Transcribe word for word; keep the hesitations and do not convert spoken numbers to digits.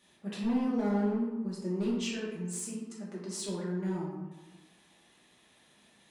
But to me alone was the nature and seat of the disorder known.